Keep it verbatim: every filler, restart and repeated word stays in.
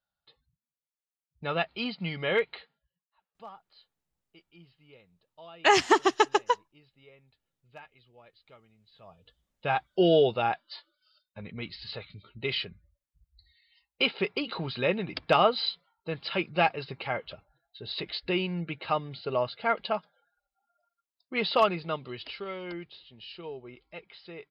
Now that is numeric, but it is the end. I is the end. It is the end. That is why it's going inside. That or that, and it meets the second condition. If it equals len, and it does, then take that as the character. So sixteen becomes the last character. Reassign his number is true to ensure we exit